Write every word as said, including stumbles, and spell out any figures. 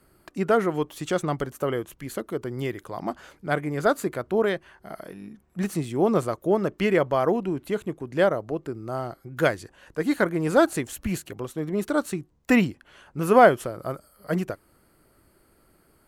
И даже вот сейчас нам представляют список, это не реклама, организаций, которые э, лицензионно, законно переоборудуют технику для работы на газе. Таких организаций в списке областной администрации три. Называются они так.